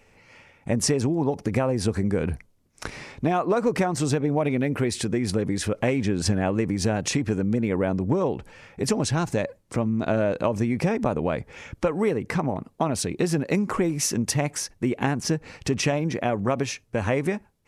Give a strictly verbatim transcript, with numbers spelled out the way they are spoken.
and says, oh, look, the gully's looking good. Now, local councils have been wanting an increase to these levies for ages, and our levies are cheaper than many around the world. It's almost half that from uh, of the U K, by the way. But really, come on, honestly, is an increase in tax the answer to change our rubbish behaviour?